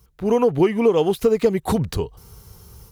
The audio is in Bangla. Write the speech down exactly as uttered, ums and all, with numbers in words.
পুরনো বইগুলোর অবস্থা দেখে আমি ক্ষুব্ধ।